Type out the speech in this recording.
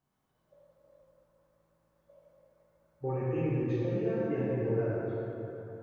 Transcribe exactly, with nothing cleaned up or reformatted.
Boletín de Historia y Antigüedades.